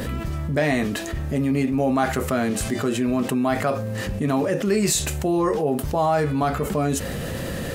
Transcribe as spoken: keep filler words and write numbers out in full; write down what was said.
band and you need more microphones because you want to mic up, you know, at least four or five microphones.